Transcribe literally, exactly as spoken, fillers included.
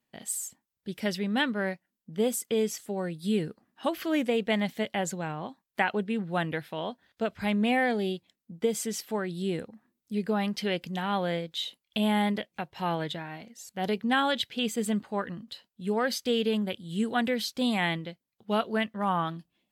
this. Because remember, this is for you. Hopefully they benefit as well. That would be wonderful. But primarily, this is for you. You're going to acknowledge and apologize. That acknowledge piece is important. You're stating that you understand what went wrong